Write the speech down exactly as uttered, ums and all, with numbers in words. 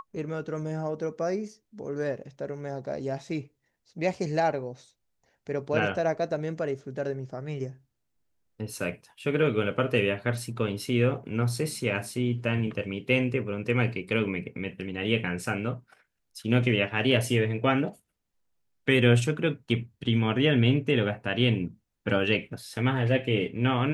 irme otro mes a otro país, volver, estar un mes acá y así. Viajes largos, pero poder Claro, estar acá también para disfrutar de mi familia. exacto. Yo creo que con la parte de viajar sí coincido. No sé si así tan intermitente, por un tema que creo que me, me terminaría cansando, sino que viajaría así de vez en cuando. Pero yo creo que primordialmente lo gastaría en proyectos. O sea, más allá que no,